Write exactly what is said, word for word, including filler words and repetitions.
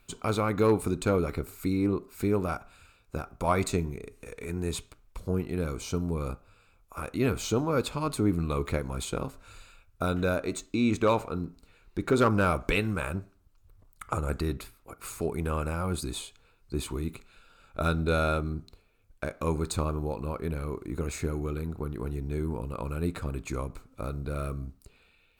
As I go for the toes, I can feel feel that that biting in this point, you know, somewhere, you know, somewhere it's hard to even locate myself, and uh, it's eased off. And because I'm now a bin man, and I did like forty-nine hours this this week, and um, overtime and whatnot, you know, you got to show willing when you when you're new on on any kind of job, and um,